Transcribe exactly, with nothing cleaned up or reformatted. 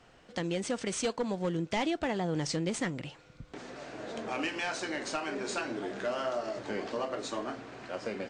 También se ofreció como voluntario para la donación de sangre. A mí me hacen examen de sangre, cada, como toda persona.